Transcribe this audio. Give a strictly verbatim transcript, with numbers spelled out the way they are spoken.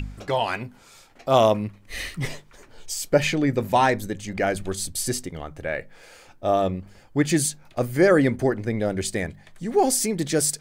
gone. Um, especially the vibes that you guys were subsisting on today. Um, which is a very important thing to understand. You all seem to just